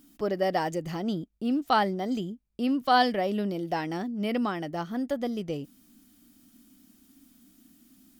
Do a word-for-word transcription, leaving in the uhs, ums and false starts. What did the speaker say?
ಪುರದ ರಾಜಧಾನಿ ಇಂಫಾಲ್‌ನಲ್ಲಿ ಇಂಫಾಲ್ ರೈಲು ನಿಲ್ದಾಣ ನಿರ್ಮಾಣದ ಹಂತದಲ್ಲಿದೆ.